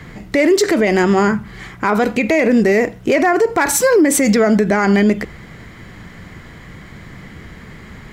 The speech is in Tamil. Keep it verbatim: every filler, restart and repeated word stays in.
தெரிஞ்சுக்க வேணாமா? அவர்கிட்ட இருந்து ஏதாவது பர்சனல் மெசேஜ் வந்துதா அண்ணனுக்கு?